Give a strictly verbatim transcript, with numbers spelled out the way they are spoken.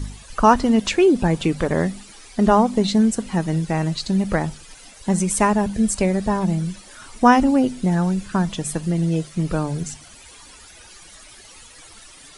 Caught in a tree by Jupiter, and all visions of heaven vanished in a breath, as he sat up and stared about him, wide awake now and conscious of many aching bones.